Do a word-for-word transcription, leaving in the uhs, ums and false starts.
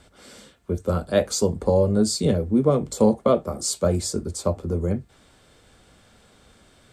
with that excellent pawn. As you know, we won't talk about that space at the top of the rim.